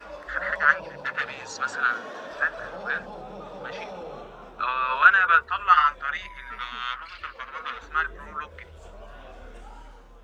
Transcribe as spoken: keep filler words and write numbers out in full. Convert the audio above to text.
اخر حاجه عندي في الداتابيز مثلا فاهم ماشي. آه وانا بطلع عن طريق لغه البرمجه اللي اسمها البرولوج